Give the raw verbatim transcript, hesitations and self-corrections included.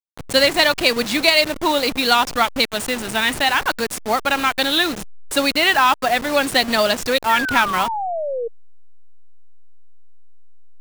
So they said, okay, would you get in the pool if you lost rock, paper, scissors? And I said, I'm a good sport, but I'm not going to lose. So we did it off, but everyone said, no, let's do it on camera.